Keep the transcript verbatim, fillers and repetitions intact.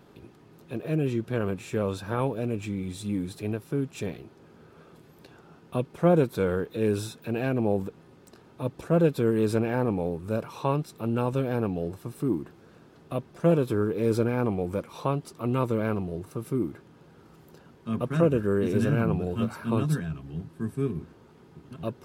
An energy pyramid shows how energy is used in a food chain. A predator is an animal. A predator is an animal that hunts another animal for food. A predator is an animal that hunts another animal for food. A predator, a predator is, is an animal that hunts another animal for food. A